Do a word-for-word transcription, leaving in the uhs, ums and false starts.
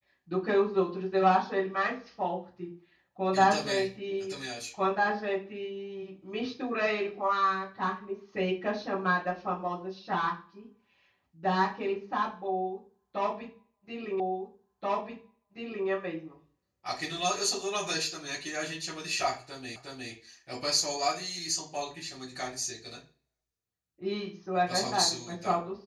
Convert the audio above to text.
do que os outros. Eu acho ele mais forte. Quando eu a também, gente, eu também acho. Quando a gente mistura ele com a carne seca, chamada famosa charque, dá aquele sabor top de linha, top de linha mesmo. Aqui no eu sou do Nordeste também, aqui a gente chama de charque também, também. É o pessoal lá de São Paulo que chama de carne seca, né? Isso, é verdade, o pessoal do